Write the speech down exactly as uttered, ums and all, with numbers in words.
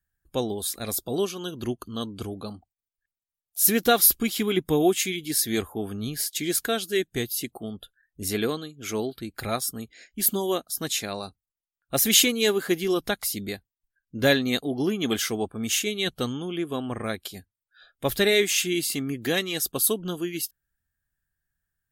полос, расположенных друг над другом. Цвета вспыхивали по очереди сверху вниз через каждые пять секунд. Зеленый, желтый, красный и снова сначала. Освещение выходило так себе. Дальние углы небольшого помещения тонули во мраке. Повторяющееся мигание способно вывести